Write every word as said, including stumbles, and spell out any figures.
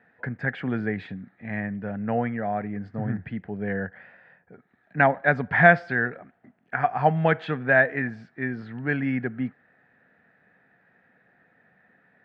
contextualization and uh, knowing your audience, knowing mm-hmm. the people there. Now, as a pastor, how, how much of that is is really to be